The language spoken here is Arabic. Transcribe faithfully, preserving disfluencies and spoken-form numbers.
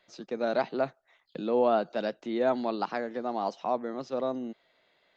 كده رحلة اللي هو تلات أيام ولا حاجة كده مع أصحابي مثلا.